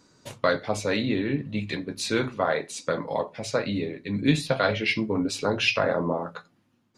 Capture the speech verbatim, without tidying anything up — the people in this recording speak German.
Bei Passail liegt im Bezirk Weiz beim Ort Passail im österreichischen Bundesland Steiermark.